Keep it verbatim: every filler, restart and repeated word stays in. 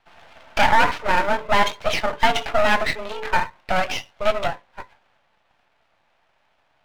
Der Ortsname leitet sich vom altpolabischen Lipa, deutsch Linde, ab.